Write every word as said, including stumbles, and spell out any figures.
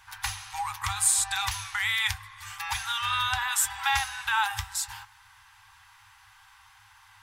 or a custom breed. When the last man dies,